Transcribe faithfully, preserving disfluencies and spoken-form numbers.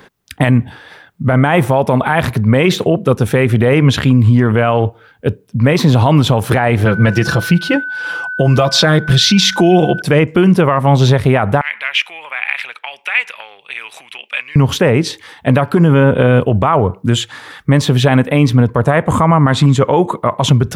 En bij mij valt dan eigenlijk het meest op dat de V V D misschien hier wel het meest in zijn handen zal wrijven met dit grafiekje. Omdat zij precies scoren op twee punten waarvan ze zeggen, ja, daar, daar scoren wij eigenlijk altijd al heel goed op. En nu nog steeds. En daar kunnen we uh, op bouwen. Dus mensen, we zijn het eens met het partijprogramma, maar zien ze ook uh, als een